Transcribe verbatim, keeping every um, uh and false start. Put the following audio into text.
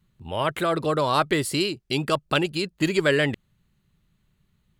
మాట్లాడుకోవడం ఆపేసి ఇంక పనికి తిరిగి వెళ్ళండి!